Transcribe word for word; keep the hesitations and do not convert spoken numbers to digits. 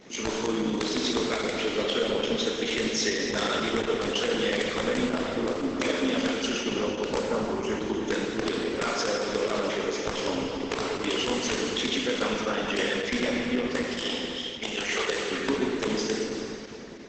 Przy rozwoju inwestycji lokalnych przeznaczono osiemset tysięcy na jego dokończenie. Kolejna, która upewnia, że w przyszłym roku oddam do użytku ten budynek. Prace budowlane się rozpoczną w bieżącym. Trzeci tam znajdzie filia biblioteki. Ośrodek kultury, to niestety